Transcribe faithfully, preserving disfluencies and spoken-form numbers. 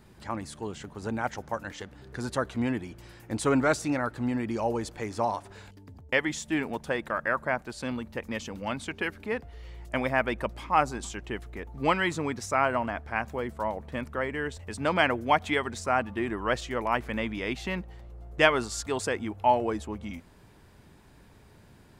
County School District was a natural partnership because it's our community. And so investing in our community always pays off. Every student will take our Aircraft Assembly Technician one certificate, and we have a composite certificate. One reason we decided on that pathway for all tenth graders is no matter what you ever decide to do the rest of your life in aviation, that was a skill set you always will use.